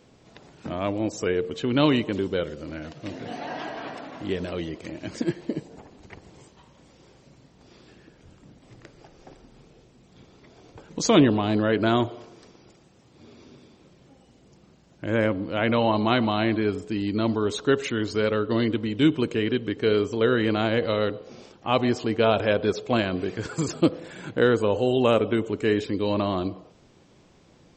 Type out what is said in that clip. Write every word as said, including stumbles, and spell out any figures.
No, I won't say it, but you know you can do better than that. Okay. You know you can. What's on your mind right now? I know on my mind is the number of scriptures that are going to be duplicated, because Larry and I are, obviously God had this plan, because there's a whole lot of duplication going on.